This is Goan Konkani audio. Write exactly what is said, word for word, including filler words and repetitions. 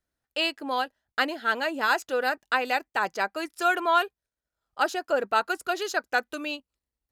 एक मोल आनी हांगां ह्या स्टोरांत आयल्यार ताच्याकय चड मोल? अशें करपाकच कशे शकतात तुमी?